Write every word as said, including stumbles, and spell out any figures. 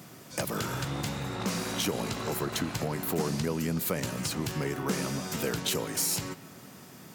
ever. Join over two point four million fans who've made Ram their choice.